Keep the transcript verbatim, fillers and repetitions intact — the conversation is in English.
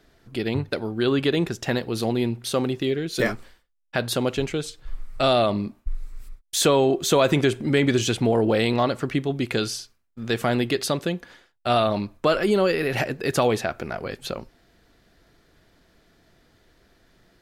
getting, that we're really getting, because Tenet was only in so many theaters and yeah. had so much interest. Um, so so I think there's maybe there's just more weighing on it for people because they finally get something. Um, but you know, it, it it's always happened that way. So.